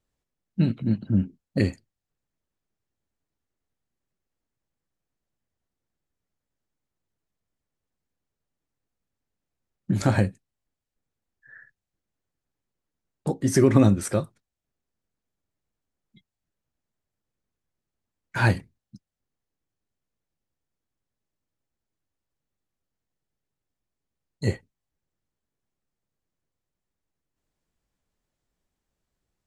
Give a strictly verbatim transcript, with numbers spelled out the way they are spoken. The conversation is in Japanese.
うん、うん、うん。ええ。はい。お、いつ頃なんですか？はい。ええ。